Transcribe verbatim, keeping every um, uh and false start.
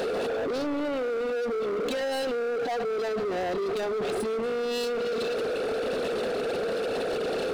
إنهم كانوا قبل ذلك محسنين